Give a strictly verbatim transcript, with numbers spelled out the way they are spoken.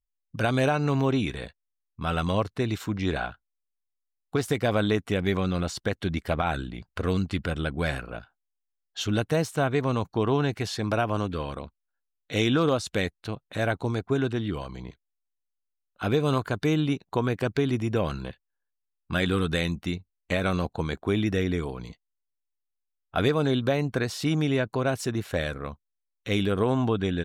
Brameranno morire, ma la morte li fuggirà. Queste cavallette avevano l'aspetto di cavalli, pronti per la guerra. Sulla testa avevano corone che sembravano d'oro, e il loro aspetto era come quello degli uomini. Avevano capelli come capelli di donne, ma i loro denti erano come quelli dei leoni. Avevano il ventre simili a corazze di ferro, e il rombo del